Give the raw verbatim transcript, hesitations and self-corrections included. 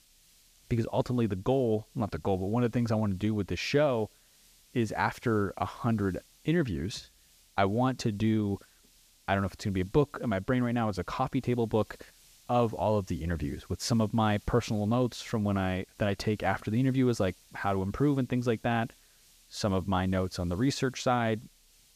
Because ultimately the goal, not the goal, but one of the things I want to do with this show is after a hundred interviews, I want to do, I don't know if it's going to be a book. In my brain right now is a coffee table book of all of the interviews with some of my personal notes from when I, that I take after the interview is like how to improve and things like that. Some of my notes on the research side,